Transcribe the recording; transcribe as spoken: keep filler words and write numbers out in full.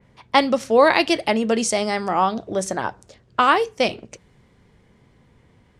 And before I get anybody saying I'm wrong, listen up. I think